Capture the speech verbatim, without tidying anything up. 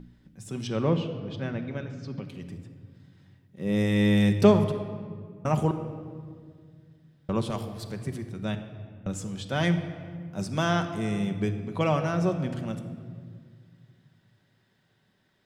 עשרים ושלוש, ושני הנהגים האלה סופר קריטית. טוב, אנחנו לא שאנחנו ספציפית עדיין על עשרים ושתיים, אז מה בכל העונה הזאת מבחינת